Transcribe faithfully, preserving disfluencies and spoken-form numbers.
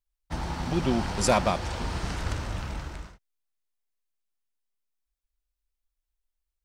Budu zabawki.